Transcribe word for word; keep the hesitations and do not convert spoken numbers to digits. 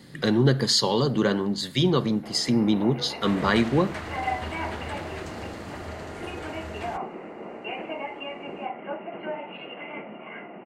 en una cassola durant uns vint o vint-i-cinc minuts amb aigua